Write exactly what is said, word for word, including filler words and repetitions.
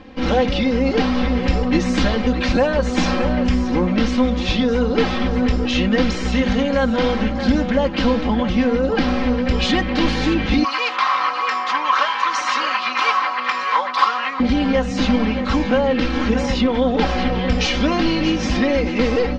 Draguer les salles de classe, aux maisons de vieux. J'ai même serré la main de deux blacks en banlieue. J'ai tout subi pour être ici. Entre l'humiliation, les coups bas, les pressions, je veux l'Élysée.